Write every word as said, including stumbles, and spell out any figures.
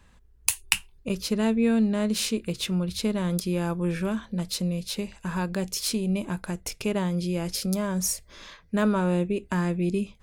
Ekirabyo narishi ekimuri ky'erangi ya bujwa na kinekye ahagati kiine akati k'erangi ya kinyaatsi n'amababi abiri.